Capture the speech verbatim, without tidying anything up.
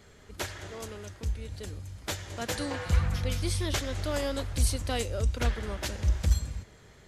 Ono na kompjuteru. Pa tu pritisneš na to i onda ti se taj program otvara.